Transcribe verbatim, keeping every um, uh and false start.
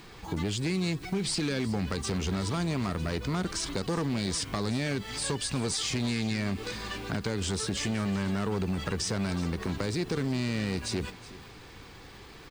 убеждений, выпустили альбом под тем же названием «Arbeit Marx», в котором исполняют собственного сочинения, а также сочиненные народом и профессиональными композиторами эти